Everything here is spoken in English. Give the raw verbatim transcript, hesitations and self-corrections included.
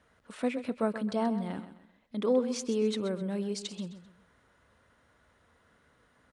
for Frederick had broken down now, and all of his theories were of no use to him.